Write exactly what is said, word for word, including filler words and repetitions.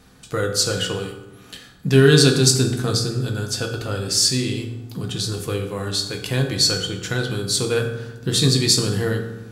spread sexually. There is a distant cousin, and that's hepatitis C, which is in the flavivirus, that can be sexually transmitted, so that there seems to be some inherent